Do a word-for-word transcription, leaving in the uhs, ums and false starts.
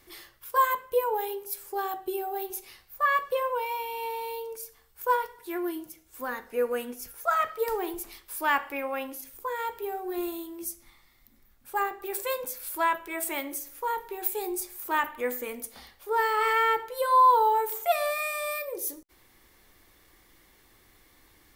Flap your wings, flap your wings, flap your wings. Flap your wings, flap your wings, flap your wings, flap your wings, flap your wings. Flap your fins, flap your fins, flap your fins, flap your fins, flap your fins.